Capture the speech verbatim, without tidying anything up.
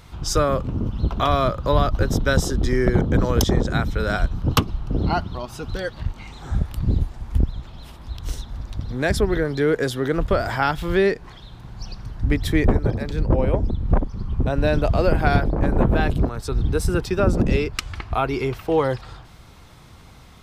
So, uh, a lot. It's best to do an oil change after that. All right, we'll sit there. Next, what we're gonna do is we're gonna put half of it between in the engine oil, and then the other half in the vacuum line. So this is a two thousand eight Audi A four.